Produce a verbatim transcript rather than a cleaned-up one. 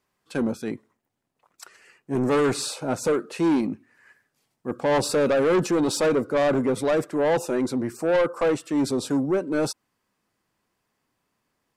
Timothy. In verse uh, thirteen, where Paul said, I urge you in the sight of God who gives life to all things, and before Christ Jesus, who witnessed